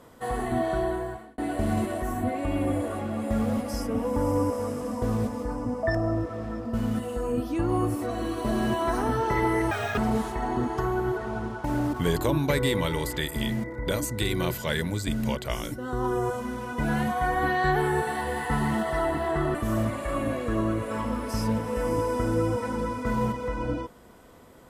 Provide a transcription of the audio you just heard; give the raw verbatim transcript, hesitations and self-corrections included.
Willkommen bei gamerlos punkt de, das gamerfreie Musikportal.